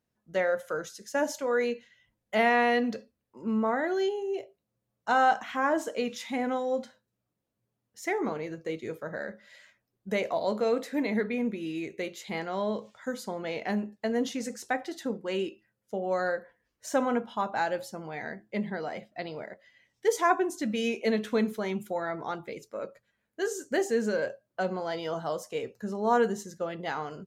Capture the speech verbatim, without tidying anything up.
their first success story. And Marley uh, has a channeled ceremony that they do for her. They all go to an Airbnb, they channel her soulmate, and, and then she's expected to wait for someone to pop out of somewhere in her life, anywhere. This happens to be in a twin flame forum on Facebook. This, this is a, a millennial hellscape, because a lot of this is going down